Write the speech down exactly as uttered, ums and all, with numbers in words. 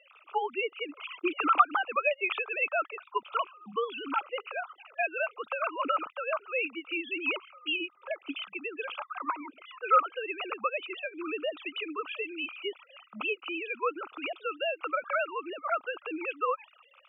Полгода еще магнаты богатейших американских купцов был женат ветра. Раз полтора года он оставлял своих детей жене и практически без гроша в кармане. Жены современных богачей шагнули дальше, чем бывшие миссис. Дети ежегодно в суде обсуждаются бракоразвод для процесса между